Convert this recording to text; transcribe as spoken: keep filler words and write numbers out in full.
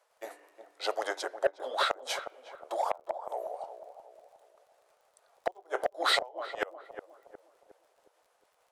že budete pokúšať ducha duchov. Podobne pokúšal